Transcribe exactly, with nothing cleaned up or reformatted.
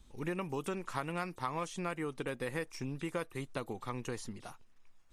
우리는 모든 가능한 방어 시나리오들에 대해 준비가 돼 있다고 강조했습니다.